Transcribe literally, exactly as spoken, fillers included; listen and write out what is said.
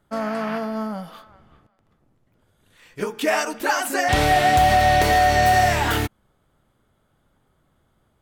Eu quero trazer